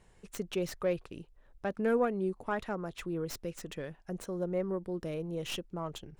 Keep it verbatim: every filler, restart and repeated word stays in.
Jess greatly, but no one knew quite how much we respected her until the memorable day near Ship Mountain.